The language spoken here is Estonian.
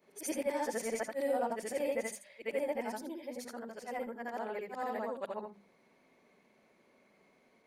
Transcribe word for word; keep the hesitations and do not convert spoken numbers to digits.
Sisetehastes tööalates reedes ja teine tehas Münchenis kannatas läinud nädalal oli paarele kohta.